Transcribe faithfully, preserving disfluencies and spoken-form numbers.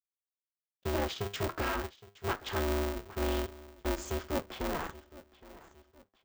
Hiyashi chuka, bak chang kui, and seafood paella.